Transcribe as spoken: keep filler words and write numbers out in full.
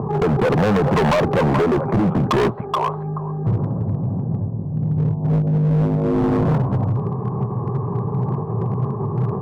El termómetro marca niveles críticos.